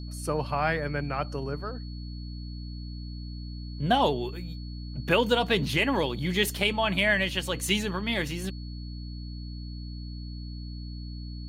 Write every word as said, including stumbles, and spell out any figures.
so high and then not deliver? No, build it up in general. You just came on here and it's just like season premiere, season